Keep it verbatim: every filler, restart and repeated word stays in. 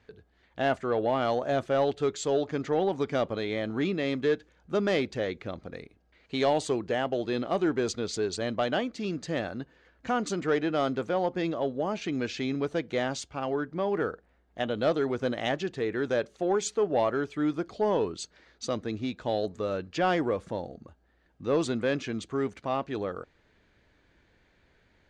After a while, F L took sole control of the company and renamed it the Maytag Company. He also dabbled in other businesses and by nineteen ten concentrated on developing a washing machine with a gas-powered motor and another with an agitator that forced the water through the clothes, something he called the gyrofoam. Those inventions proved popular.